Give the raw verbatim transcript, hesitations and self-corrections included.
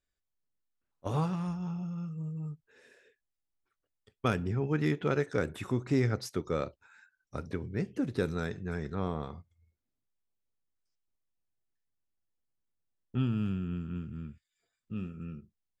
ああ。まあ、日本語で言うとあれか、自己啓発とか、あ、でもメンタルじゃない、ないな。うんうんうんうんうん。うんうん。